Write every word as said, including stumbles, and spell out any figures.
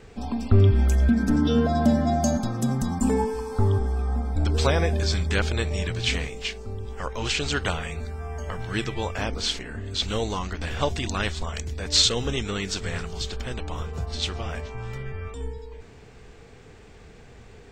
The planet is in definite need of a change. Our oceans are dying. Our breathable atmosphere is no longer the healthy lifeline that so many millions of animals depend upon to survive.